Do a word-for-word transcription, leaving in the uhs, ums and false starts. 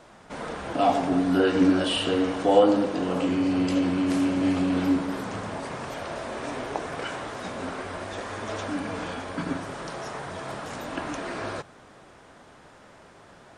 أعوذ بالله من الشيطان الرجيم